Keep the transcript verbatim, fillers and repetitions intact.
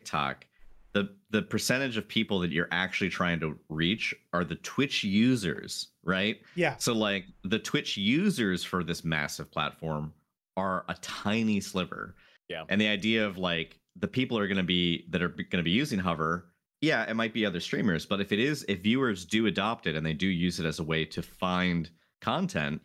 TikTok, the the percentage of people that you're actually trying to reach are the Twitch users, right? Yeah. So like the Twitch users for this massive platform are a tiny sliver. Yeah. And the idea of like the people are going to be that are going to be using Hover, yeah, it might be other streamers, but if it is, if viewers do adopt it and they do use it as a way to find content,